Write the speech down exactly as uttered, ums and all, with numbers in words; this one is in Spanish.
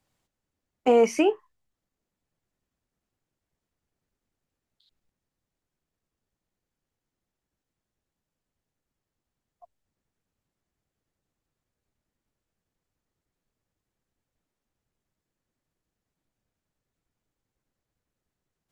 Eh, sí,